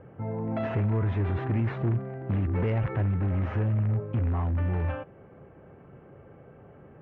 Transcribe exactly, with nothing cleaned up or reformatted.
Senhor Jesus Cristo, liberta-me do desânimo e mau humor.